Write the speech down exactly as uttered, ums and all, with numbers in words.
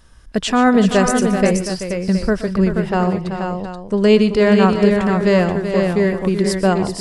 A charm invests the face, imperfectly beheld. The lady dare not lift her veil, for fear it be dispelled.